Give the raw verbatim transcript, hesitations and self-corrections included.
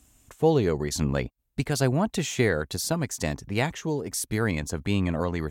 portfolio recently because I want to share, to some extent, the actual experience of being an early